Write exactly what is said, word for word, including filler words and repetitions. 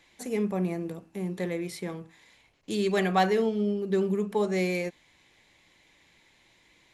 siguen poniendo en televisión. Y bueno, va de un, de un grupo de